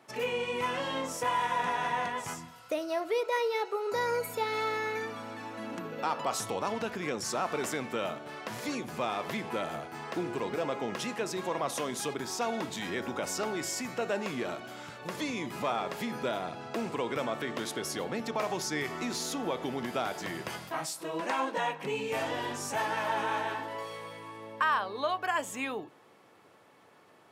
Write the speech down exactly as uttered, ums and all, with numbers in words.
Crianças, tenham vida em abundância. A Pastoral da Criança apresenta Viva a Vida, um programa com dicas e informações sobre saúde, educação e cidadania. Viva a Vida, um programa feito especialmente para você e sua comunidade. Pastoral da Criança. Alô, Brasil!